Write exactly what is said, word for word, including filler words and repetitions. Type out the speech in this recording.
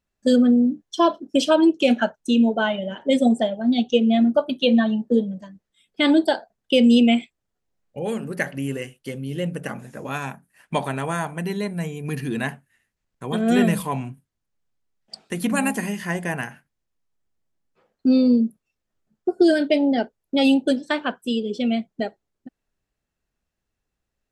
คือมันชอบคือชอบเล่นเกม พับจี โมบายอยู่แล้วเลยสงสัยว่าเนี่ยเกมเนี้ยมันก็เป็นเกมแนวยิงปืนเหมือนกันแทนรู้จักเกมนี้ไหมโอ้รู้จักดีเลยเกมนี้เล่นประจำเลยแต่ว่าบอกกันนะว่าไม่ได้เล่นในมือถือนะแต่อ่ว่าเล่นในคอามแต่คิดว่าน่าจะคล้ายๆกันอ่ะอืมก็คือมันเป็นแบบแนวยิงปืนคล้ายๆ พับจี เลยใช่ไหมแบบ